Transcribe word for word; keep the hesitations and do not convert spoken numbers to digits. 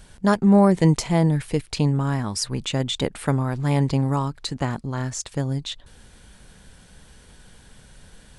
Not more than ten or fifteen miles, we judged it from our landing rock to that last village.